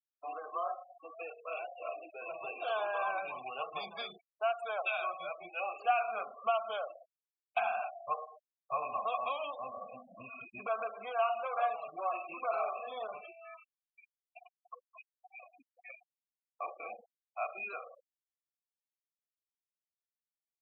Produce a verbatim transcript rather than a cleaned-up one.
You better let me get out. I know that. You better let me in. Okay. I'll be up.